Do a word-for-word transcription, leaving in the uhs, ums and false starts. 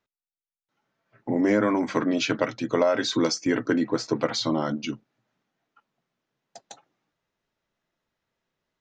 Omero non fornisce particolari sulla stirpe di questo personaggio.